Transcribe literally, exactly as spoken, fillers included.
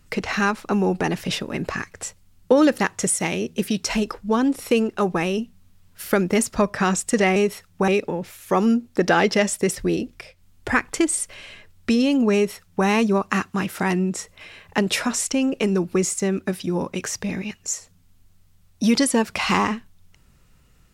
could have a more beneficial impact. All of that to say, if you take one thing away from this podcast today's way or from the digest this week, practice being with where you're at, my friend, and trusting in the wisdom of your experience. You deserve care.